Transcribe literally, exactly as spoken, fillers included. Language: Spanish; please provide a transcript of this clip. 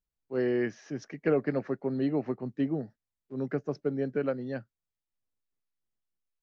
Pues es que creo que no fue conmigo, fue contigo. Tú nunca estás pendiente de la niña.